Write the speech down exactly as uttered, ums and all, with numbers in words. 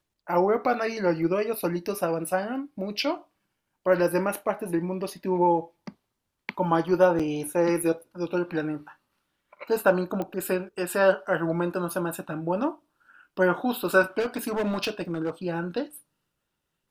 A Europa nadie lo ayudó, ellos solitos avanzaron mucho, pero las demás partes del mundo sí tuvo como ayuda de seres de, de otro planeta. Entonces también como que ese, ese argumento no se me hace tan bueno, pero justo, o sea, creo que sí hubo mucha tecnología antes,